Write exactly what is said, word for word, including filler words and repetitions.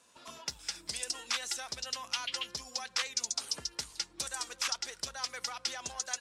Me and me and something, no, I don't do what they do. But I'm a trap it, but I'm a rap, I'm more than